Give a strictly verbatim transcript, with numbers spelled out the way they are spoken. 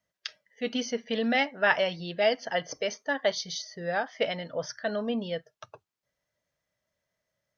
Für diese Filme war er jeweils als bester Regisseur für einen Oscar nominiert.